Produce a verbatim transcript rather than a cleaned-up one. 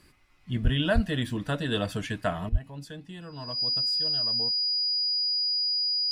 I brillanti risultati della società ne consentirono la quotazione alla borsa.